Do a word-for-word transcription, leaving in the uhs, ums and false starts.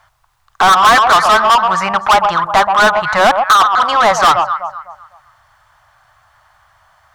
আমাৰ প্ৰজন্মক বুজি নোপোৱা দেউতাকবোৰৰ ভিতৰত আপুনিও এজন